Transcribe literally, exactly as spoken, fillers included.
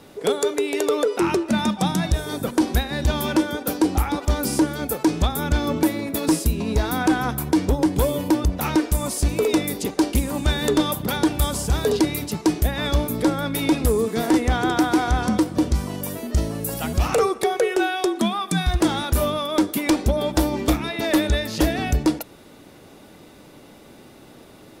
Camilo tá trabalhando, melhorando, avançando para o bem do Ceará. O povo tá consciente que o melhor pra nossa gente é o Camilo ganhar. Tá claro, o Camilo é o governador que o povo vai eleger.